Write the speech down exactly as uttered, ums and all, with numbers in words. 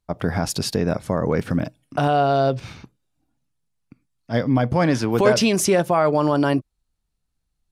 helicopter has to stay that far away from it? Uh, I, my point is, would fourteen that... C F R one one nine